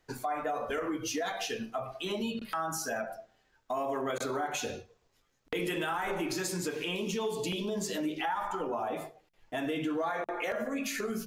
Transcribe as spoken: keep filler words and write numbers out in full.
to find out their rejection of any concept of a resurrection. They denied the existence of angels, demons, and the afterlife, and they derived every truth